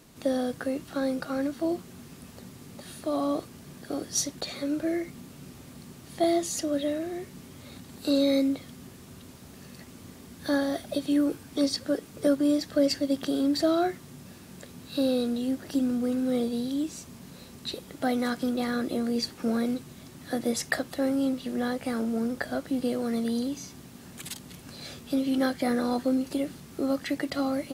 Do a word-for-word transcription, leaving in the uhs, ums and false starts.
the Grapevine Carnival, the Fall, oh, September Fest, whatever, and uh, if you, there'll be this place where the games are, and you can win one of these by knocking down at least one of this cup throwing game. If you knock down one cup, you get one of these. And if you knock down all of them, you get an electric guitar.